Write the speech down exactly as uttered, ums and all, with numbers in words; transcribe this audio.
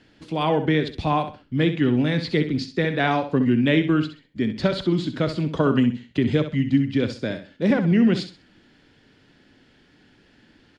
flower beds pop, make your landscaping stand out from your neighbors, then Tuscaloosa Custom Curbing can help you do just that. They have numerous